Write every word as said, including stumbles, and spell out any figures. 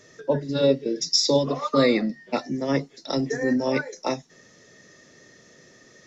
Observers saw the flame that night and the night after.